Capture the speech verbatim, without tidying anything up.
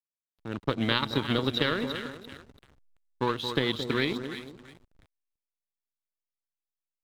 I'm going to put massive military for stage three.